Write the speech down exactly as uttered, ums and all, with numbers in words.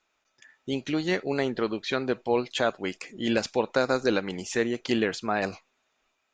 Incluye una introducción de Paul Chadwick y las portadas de la miniserie Killer Smile.